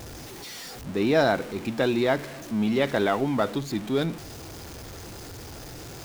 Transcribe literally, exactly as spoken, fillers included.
Deiadar ekitaldiak milaka lagun batu zituen